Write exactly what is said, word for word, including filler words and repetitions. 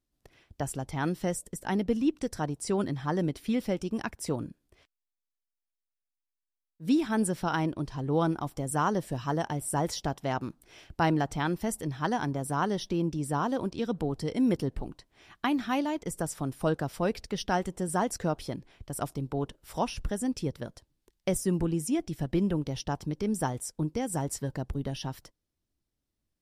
Das Laternenfest ist eine beliebte Tradition in Halle mit vielfältigen Aktionen. Wie Hanseverein und Halloren auf der Saale für Halle als Salzstadt werben. Beim Laternenfest in Halle an der Saale stehen die Saale und ihre Boote im Mittelpunkt. Ein Highlight ist das von Volker Voigt gestaltete Salzkörbchen, das auf dem Boot Frosch präsentiert wird. Es symbolisiert die Verbindung der Stadt mit dem Salz und der Salzwirker-Brüderschaft.